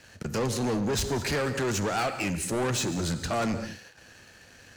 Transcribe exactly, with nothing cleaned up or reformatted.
But those little wistful characters were out in force. It was a ton.